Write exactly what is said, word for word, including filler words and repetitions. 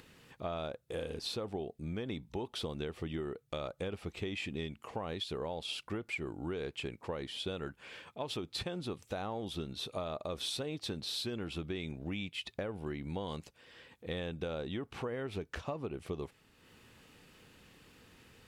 uh, uh, several, many books on there for your uh, edification in Christ. They're all Scripture-rich and Christ-centered. Also, tens of thousands uh, of saints and sinners are being reached every month, and uh, your prayers are coveted for the